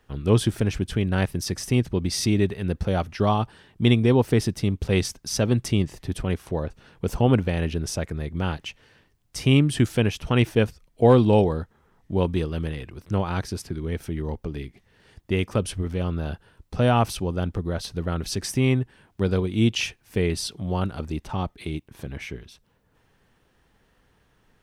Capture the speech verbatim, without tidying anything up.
Um, those who finish between ninth and sixteenth will be seeded in the playoff draw, meaning they will face a team placed seventeenth to twenty-fourth with home advantage in the second leg match. Teams who finish twenty-fifth or lower will be eliminated with no access to the UEFA Europa League. The eight clubs who prevail in the playoffs will then progress to the round of sixteen, where they will each face one of the top eight finishers.